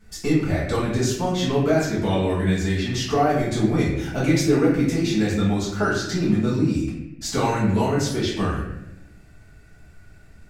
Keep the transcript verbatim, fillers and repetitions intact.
Impact on a dysfunctional basketball organization striving to win against their reputation as the most cursed team in the league. Starring Lawrence Fishburne.